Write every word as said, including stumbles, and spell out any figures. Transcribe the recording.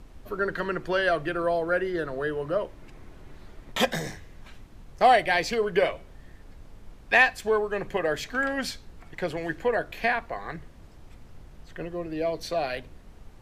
We're going to come into play. I'll get her all ready, and away we'll go. All right, guys, here we go. That's where we're going to put our screws, because when we put our cap on, it's going to go to the outside.